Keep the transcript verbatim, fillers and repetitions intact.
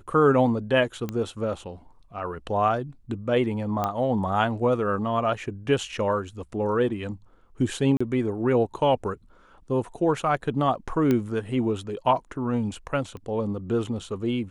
occurred on the decks of this vessel," I replied, debating in my own mind whether or not I should discharge the Floridian, who seemed to be the real culprit, though of course I could not prove that he was the octoroon's principal in the business of eavesdropping.